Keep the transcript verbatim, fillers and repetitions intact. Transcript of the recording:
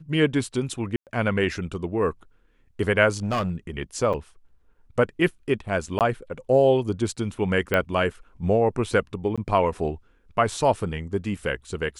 Mere distance will give animation to the work, if it has none in itself. But if it has life at all, the distance will make that life more perceptible and powerful by softening the defects of exterior.